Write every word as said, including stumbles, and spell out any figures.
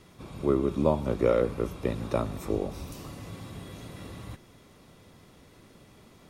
we would long ago have been done for.